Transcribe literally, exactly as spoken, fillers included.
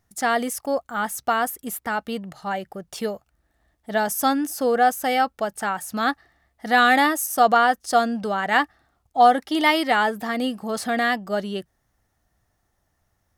चालिसको आसपास स्थापित भएको थियो र सन् सोह्र सय पचासमा राणा सभा चन्दद्वारा अर्कीलाई राजधानी घोषणा गरिएको थियो।